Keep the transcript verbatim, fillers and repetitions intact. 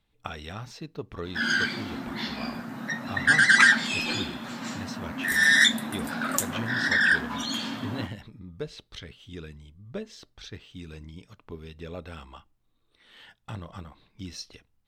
A já si to pro jistotu zopakoval. Aha, děkuji, nesvačil. Jo, takže nesvačil. Ne, bez přechýlení, bez přechýlení, odpověděla dáma. Ano, ano, jistě.